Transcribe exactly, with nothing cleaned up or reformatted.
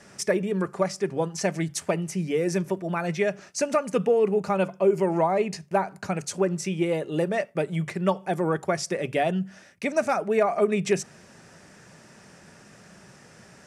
Stadium requested once every twenty years in Football Manager. Sometimes the board will kind of override that kind of twenty year limit, but you cannot ever request it again. Given the fact we are only just